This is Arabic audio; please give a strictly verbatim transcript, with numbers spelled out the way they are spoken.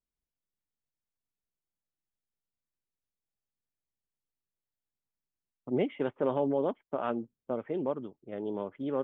ماشي، بس ما هو الموضوع ف- عند الطرفين برضو، يعني ما هو في